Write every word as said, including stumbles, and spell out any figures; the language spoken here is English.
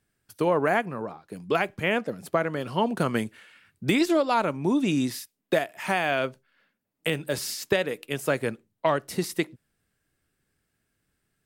Thor Ragnarok and Black Panther and Spider-Man Homecoming, these are a lot of movies that have an aesthetic. It's like an artistic